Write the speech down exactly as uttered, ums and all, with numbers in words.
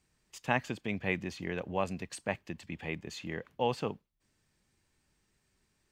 tax that's being paid this year that wasn't expected to be paid this year. Also,